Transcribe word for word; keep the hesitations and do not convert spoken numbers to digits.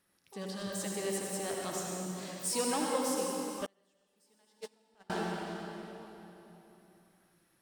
Ter sentido essa necessidade. Então, se, se eu não consigo